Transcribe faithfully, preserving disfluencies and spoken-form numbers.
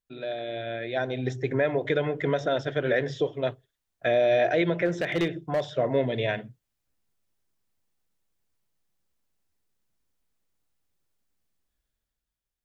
يعني الاستجمام وكده ممكن مثلا اسافر العين السخنه. آه، اي مكان ساحلي في مصر عموما يعني.